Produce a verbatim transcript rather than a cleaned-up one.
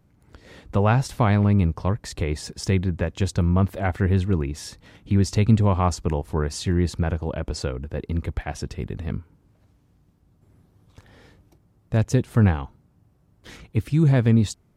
The last filing in Clark's case stated that just a month after his release, he was taken to a hospital for a serious medical episode that incapacitated him. That's it for now. If you have any